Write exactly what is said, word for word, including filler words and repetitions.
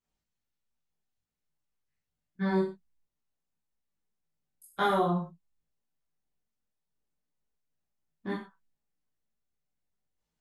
مم. اه. مم.